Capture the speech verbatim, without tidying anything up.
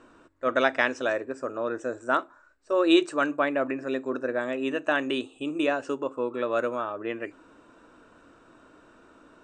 டோட்டலாக கேன்சல் ஆகிருக்கு. So no results தான். ஸோ ஈச் ஒன் பாயிண்ட் அப்படின்னு சொல்லி கொடுத்துருக்காங்க. இதை தாண்டி இந்தியா சூப்பர் ஃபோர்க்குள்ளே வருமா அப்படின்ற